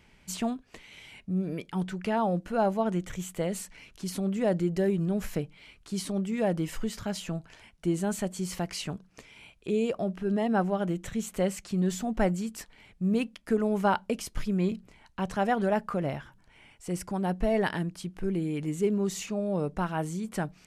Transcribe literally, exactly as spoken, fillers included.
Mais en tout cas, on peut avoir des tristesses qui sont dues à des deuils non faits, qui sont dues à des frustrations, des insatisfactions. Et on peut même avoir des tristesses qui ne sont pas dites, mais que l'on va exprimer à travers de la colère. C'est ce qu'on appelle un petit peu les, les émotions euh, parasites